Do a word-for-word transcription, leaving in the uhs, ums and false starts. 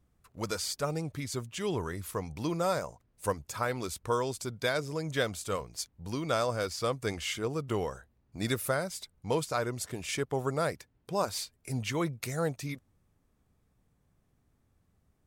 with a stunning piece of jewelry from Blue Nile. From timeless pearls to dazzling gemstones, Blue Nile has something she'll adore. Need it fast? Most items can ship overnight. Plus, enjoy guaranteed